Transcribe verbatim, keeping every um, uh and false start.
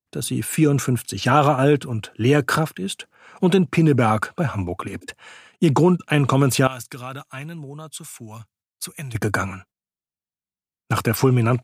dass sie vierundfünfzig Jahre alt und Lehrkraft ist und in Pinneberg bei Hamburg lebt. Ihr Grundeinkommensjahr ist gerade einen Monat zuvor zu Ende gegangen. Nach der fulminanten